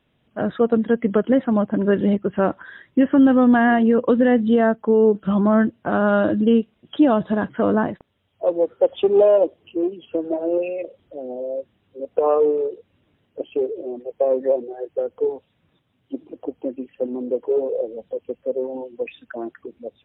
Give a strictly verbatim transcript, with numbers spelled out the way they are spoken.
स्वतन्त्र तिब्बतलाई समर्थन गरिरहेको छ। यो सन्दर्भमा यो ओजराजियाको भ्रमणले के अर्थ राख्छ होला? अब पछिल्ला केही समय नेपाल नेपाल र अमेरिकाको कूटनीतिक सम्बन्धको अब पचहत्तरौँ वर्षगाँठको उपलक्ष्य